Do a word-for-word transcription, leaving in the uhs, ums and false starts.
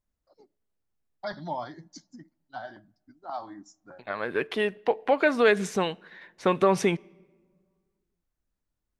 Aí morre. Tipo assim, cara, é muito bizarro isso, né? Ah, mas é que pou- poucas doenças são, são tão simples.